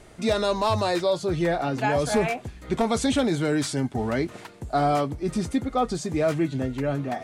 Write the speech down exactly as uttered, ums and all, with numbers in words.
Diana Mama is also here as That's well. Right. So the conversation is very simple, right? Um, it is typical to see the average Nigerian guy